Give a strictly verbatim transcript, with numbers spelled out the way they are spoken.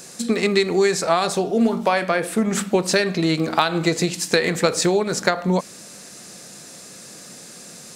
in den U S A so um und bei bei fünf Prozent liegen angesichts der Inflation. Es gab nur